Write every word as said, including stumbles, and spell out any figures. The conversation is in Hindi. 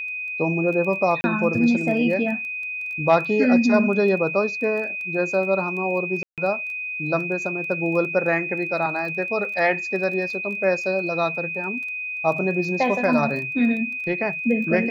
तो मुझे देखो काफी हाँ, तुमने इंफॉर्मेशन मिली सही है। किया। बाकी हम्म अच्छा हम्म। मुझे ये बताओ इसके, जैसे अगर हमें और भी ज्यादा लंबे समय तक गूगल पर रैंक भी कराना है, देखो एड्स के जरिए से तुम पैसे लगा करके हम अपने बिजनेस को पैसा फैला कमा रहे हैं, हम्म हम्म। ठीक है। बिल्कुल। लेकिन